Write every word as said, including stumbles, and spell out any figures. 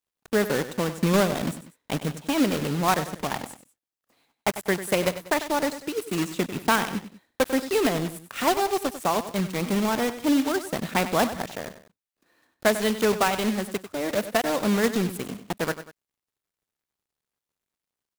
River towards New Orleans and contaminating water supplies. Experts say that freshwater species should be fine, but for humans, high levels of salt in drinking water can worsen high blood pressure. President Joe Biden has declared a federal emergency at the